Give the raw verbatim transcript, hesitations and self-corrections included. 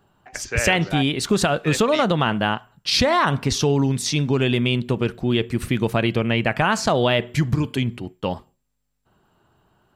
S- Senti, scusa, solo una domanda. C'è anche solo un singolo elemento per cui è più figo fare i tornei da casa o è più brutto in tutto?